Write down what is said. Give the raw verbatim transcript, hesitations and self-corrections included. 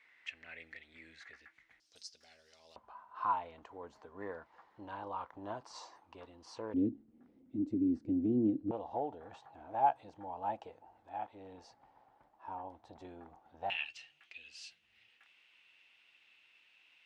which I'm not even going to use because it puts the battery all up high and towards the rear. Nylock nuts get inserted into these convenient little holders. Now that is more like it. That is how to do that, because